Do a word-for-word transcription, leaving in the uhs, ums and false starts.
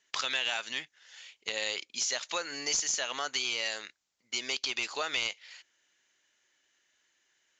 Première Avenue. Euh, ils servent pas nécessairement des, euh, des mets québécois, mais